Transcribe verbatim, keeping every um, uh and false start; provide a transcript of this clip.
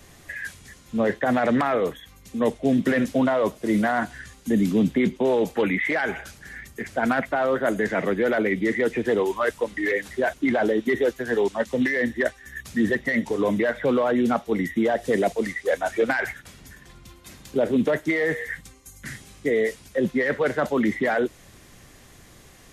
no están armados, no cumplen una doctrina de ningún tipo policial. Están atados al desarrollo de la ley dieciocho cero uno de convivencia, y la ley dieciocho cero uno de convivencia dice que en Colombia solo hay una policía, que es la Policía Nacional. El asunto aquí es que el pie de fuerza policial